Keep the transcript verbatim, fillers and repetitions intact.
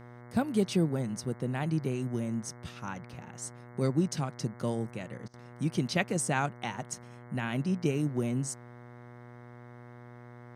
Come get your wins with the ninety day Wins podcast, where we talk to goal getters. You can check us out at ninety day wins.